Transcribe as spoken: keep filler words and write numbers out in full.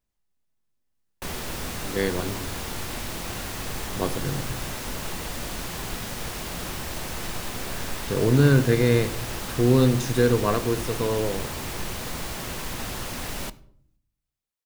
네, 맞, 맞아요. 네, 오늘 되게 좋은 주제로 말하고 있어서